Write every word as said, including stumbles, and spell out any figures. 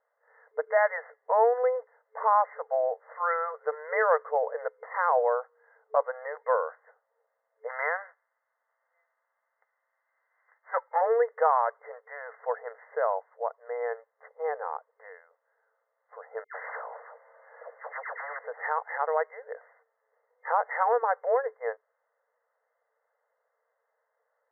But that is only possible through the miracle and the power of a new birth. Amen? So only God can do for himself what man cannot do for himself. He says, how, how do I do this? How, how am I born again?